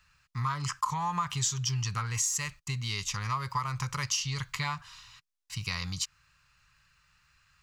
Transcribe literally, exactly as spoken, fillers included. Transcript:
ma il coma che soggiunge dalle sette e dieci alle nove e quarantatré circa, figa, amici.